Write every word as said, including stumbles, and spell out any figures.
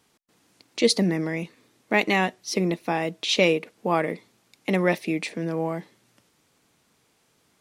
Just a memory. Right now it signified shade, water, and a refuge from the war.